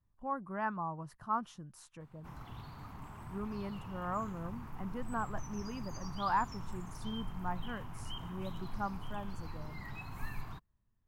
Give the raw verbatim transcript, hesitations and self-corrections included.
Poor Grandma was conscience-stricken, drew me into her own room, and did not let me leave it until after she'd soothed my hurts and we had become friends again.